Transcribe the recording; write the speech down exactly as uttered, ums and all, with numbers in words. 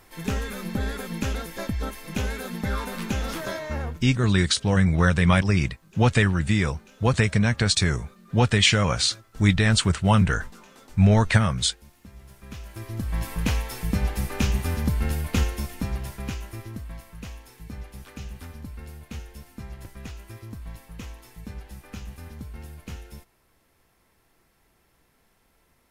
Eagerly exploring where they might lead, what they reveal, what they connect us to, what they show us, we dance with wonder. More comes.